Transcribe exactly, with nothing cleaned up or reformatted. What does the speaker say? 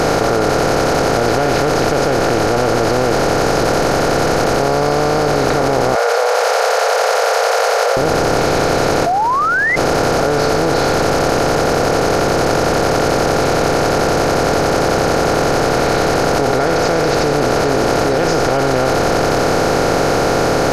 gleichzeitig den, den, die Reste dran, ja.